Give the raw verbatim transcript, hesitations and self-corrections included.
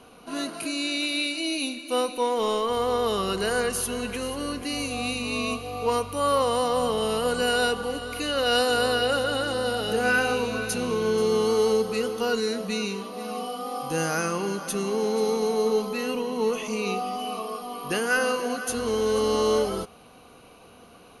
أبكي فطال سجودي وطال بكاء دعوت بقلبي دعوت بروحي دعوت